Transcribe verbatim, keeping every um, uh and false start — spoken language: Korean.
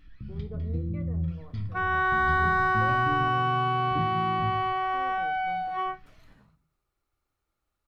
오히려 읽게 되는 것 같아요.